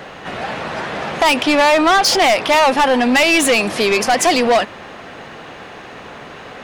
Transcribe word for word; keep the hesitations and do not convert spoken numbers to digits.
Thank you very much, Nick. Yeah, we've had an amazing few weeks, but I tell you what,